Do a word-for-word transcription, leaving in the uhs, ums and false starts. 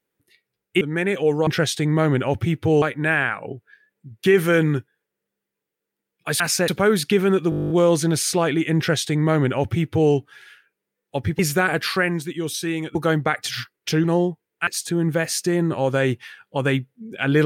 in a minute or interesting moment of people right now, given, I suppose, given that the world's in a slightly interesting moment, are people, are people, is that a trend that you're seeing going back to traditional assets to invest in? Are they, are they a little